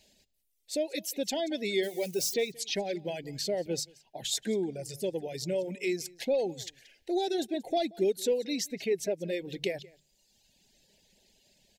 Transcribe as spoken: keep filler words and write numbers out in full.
So it's the time of the year when the state's childminding service, or school as it's otherwise known, is closed. The weather's been quite good, so at least the kids have been able to get